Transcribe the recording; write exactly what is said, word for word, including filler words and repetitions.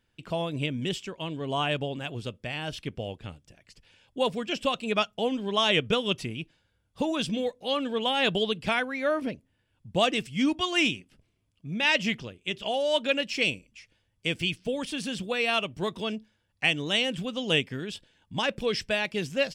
calling him Mister Unreliable, and that was a basketball context. Well, if we're just talking about unreliability, who is more unreliable than Kyrie Irving? But if you believe magically it's all going to change if he forces his way out of Brooklyn and lands with the Lakers, my pushback is this.